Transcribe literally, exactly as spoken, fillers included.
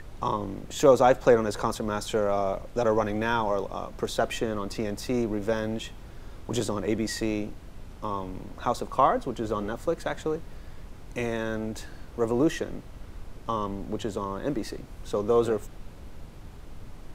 um, shows I've played on as concertmaster uh, that are running now are uh, Perception on T N T, Revenge, which is on A B C, um, House of Cards, which is on Netflix actually, and Revolution, um, which is on N B C. So those are